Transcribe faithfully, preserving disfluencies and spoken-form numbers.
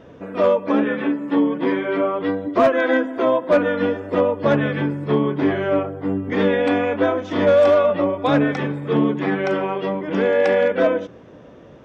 Паревису, паревису, паревису, гребем щелу, паревису,